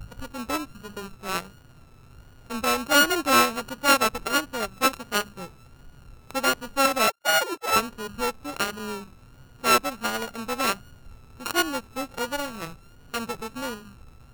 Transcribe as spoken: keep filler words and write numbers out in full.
taking advantage of these players, and by enjoying dinner had prepared us at the enter of safe assessment, so that before they went to Portsmouth Avenue, Clover, Harlot, and the rest, the sun was just over their heads, and it was noon.